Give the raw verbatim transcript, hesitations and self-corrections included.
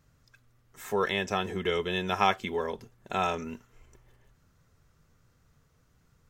for Anton Khudobin in the hockey world. Um,